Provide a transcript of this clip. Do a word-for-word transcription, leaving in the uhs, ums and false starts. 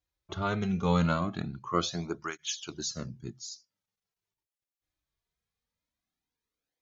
time in going out and crossing the bridge to the sandpits.